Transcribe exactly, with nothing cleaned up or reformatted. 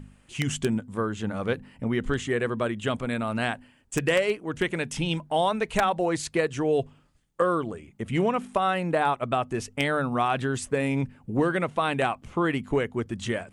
Houston version of it, and we appreciate everybody jumping in on that. Today, we're picking a team on the Cowboys schedule early. If you want to find out about this Aaron Rodgers thing, we're going to find out pretty quick with the Jets.